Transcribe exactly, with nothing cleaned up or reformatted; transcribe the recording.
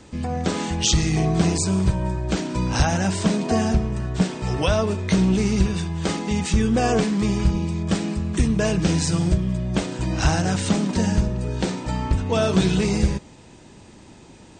J'ai une maison à la fontaine, where we can live if you marry me. Une belle maison à la fontaine, where we live.